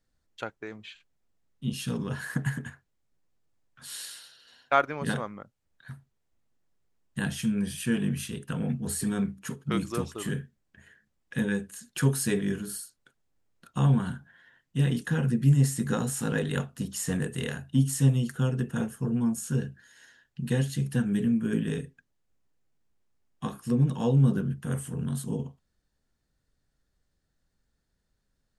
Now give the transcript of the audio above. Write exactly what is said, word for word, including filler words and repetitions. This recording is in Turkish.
Uçaktaymış. İnşallah. Icardi mi Ya Osimhen mi? ya şimdi şöyle bir şey, tamam, Osimhen çok Çok büyük zor soru. topçu. Evet, çok seviyoruz ama ya Icardi bir nesli Galatasaraylı yaptı iki senede ya. İlk sene Icardi performansı gerçekten benim böyle aklımın almadığı bir performans o.